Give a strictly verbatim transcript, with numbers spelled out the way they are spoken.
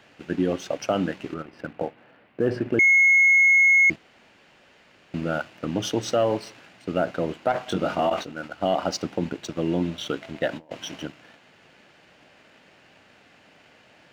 the video, so I'll try and make it really simple. Basically, the, the muscle cells, so that goes back to the heart, and then the heart has to pump it to the lungs so it can get more oxygen.